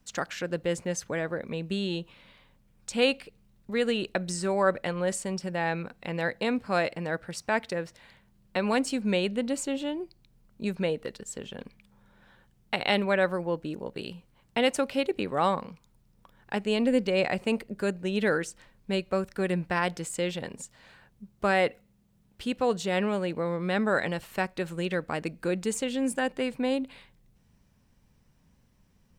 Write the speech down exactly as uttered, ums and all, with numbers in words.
structure the business, whatever it may be, take, really absorb and listen to them and their input and their perspectives. And once you've made the decision, you've made the decision. And whatever will be, will be. And it's okay to be wrong. At the end of the day, I think good leaders make both good and bad decisions. But people generally will remember an effective leader by the good decisions that they've made